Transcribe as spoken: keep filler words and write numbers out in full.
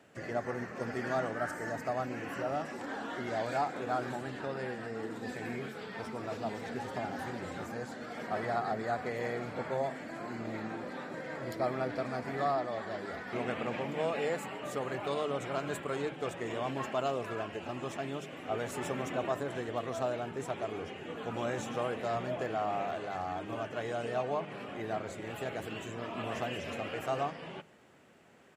Siquiera por continuar obras que ya estaban iniciadas y ahora era el momento de, de, de seguir pues, con las labores que se estaban haciendo. Entonces había, había que un poco mmm, buscar una alternativa a lo que había. Lo que propongo es, sobre todo los grandes proyectos que llevamos parados durante tantos años, a ver si somos capaces de llevarlos adelante y sacarlos, como es sobre todo la, la nueva traída de agua y la residencia que hace muchísimos años está empezada.